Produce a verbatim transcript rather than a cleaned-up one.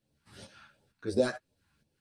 because that